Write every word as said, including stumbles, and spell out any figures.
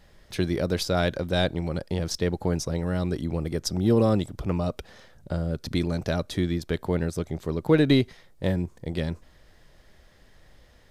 To the other side of that, and you want to you have stable coins laying around that you want to get some yield on, you can put them up uh, to be lent out to these Bitcoiners looking for liquidity. And again,